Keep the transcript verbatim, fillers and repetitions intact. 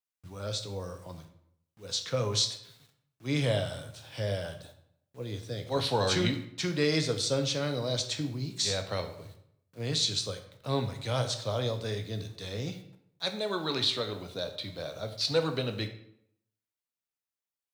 West or on the West Coast, we have had, what do you think? Or for our two, you- two days of sunshine in the last two weeks? Yeah, probably. I mean, it's just like, oh my God, it's cloudy all day again today? I've never really struggled with that too bad. I've, it's never been a big